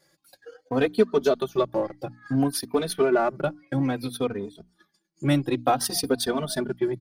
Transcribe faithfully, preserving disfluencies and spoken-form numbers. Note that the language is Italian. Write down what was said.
Orecchio poggiato sulla porta, un mozzicone sulle labbra e un mezzo sorriso, mentre i passi si facevano sempre più vicini.